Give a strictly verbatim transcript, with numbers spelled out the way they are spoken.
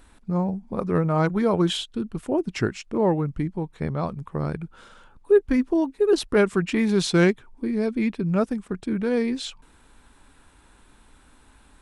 No, Mother and I, we always stood before the church door when people came out and cried, "Good people, give us bread for Jesus' sake. We have eaten nothing for two days."